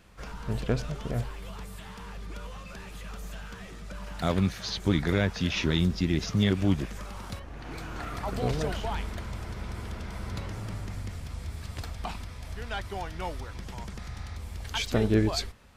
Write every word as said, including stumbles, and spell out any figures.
Интересно, я. А в инфс поиграть еще интереснее будет. Что там девять?